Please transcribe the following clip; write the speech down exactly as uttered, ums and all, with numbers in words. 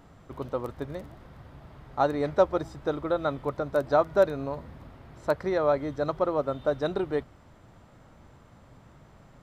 ಕೊಡ್ತಾ ಬರ್ತೀನಿ. ಆದರೆ ಎಂಥ ಪರಿಸ್ಥಿತಿಯಲ್ಲಿ ಕೂಡ ನಾನು ಕೊಟ್ಟಂಥ ಜವಾಬ್ದಾರಿಯನ್ನು ಸಕ್ರಿಯವಾಗಿ ಜನಪರವಾದಂಥ ಜನರು ಬೇಕು